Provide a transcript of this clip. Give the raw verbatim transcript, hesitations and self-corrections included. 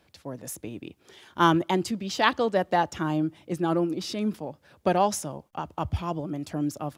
for this baby. Um, and to be shackled at that time is not only shameful, but also a, a problem in terms of